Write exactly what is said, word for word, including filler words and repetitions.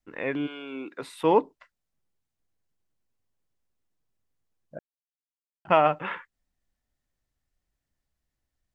ال- الصوت.